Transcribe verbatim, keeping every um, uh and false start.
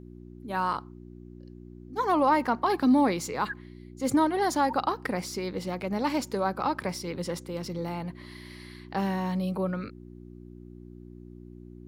Ja ne on ollut aika, aikamoisia. Siis ne on yleensä aika aggressiivisia, että ne lähestyy aika aggressiivisesti ja silleen ää, niin kuin